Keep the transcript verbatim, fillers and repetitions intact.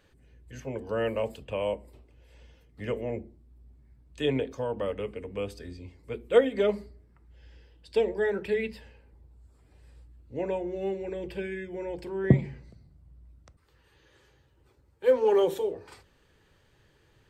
You just want to grind off the top. You don't want to thin that carbide up, it'll bust easy. But there you go. Stump grinder teeth. one oh one, one oh two, one oh three, and one oh four.